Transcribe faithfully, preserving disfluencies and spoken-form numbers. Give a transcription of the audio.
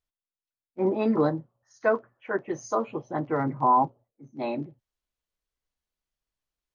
In England, Stoke Church's social centre and hall is named